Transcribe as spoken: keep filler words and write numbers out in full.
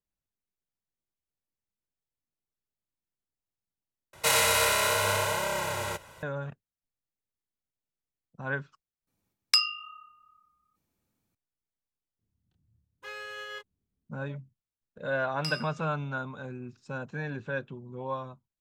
ايوه عارف. ايوه. آه، عندك مثلا السنتين اللي فاتوا اللي هو